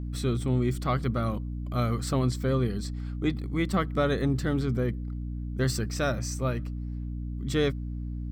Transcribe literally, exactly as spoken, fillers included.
episodes when we've talked about uh, someone's failures, we we talked about it in terms of the, their success. Like, J F